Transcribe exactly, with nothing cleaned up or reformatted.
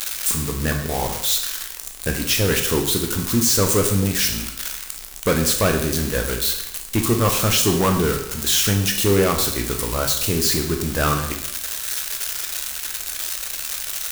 from the memoirs, and he cherished hopes of a complete self-reformation. But in spite of his endeavors, he could not hush the wonder and the strange curiosity that the last case he had written down had